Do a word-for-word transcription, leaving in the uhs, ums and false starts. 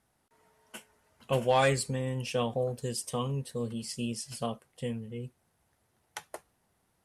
A wise man shall hold his tongue till he sees his opportunity.